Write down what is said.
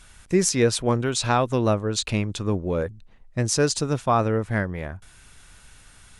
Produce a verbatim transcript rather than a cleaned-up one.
Theseus wonders how the lovers came to the wood, and says to the father of Hermia,